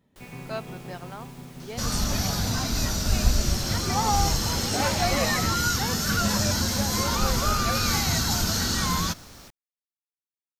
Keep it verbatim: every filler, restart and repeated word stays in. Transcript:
Comme Berlin, Vienne.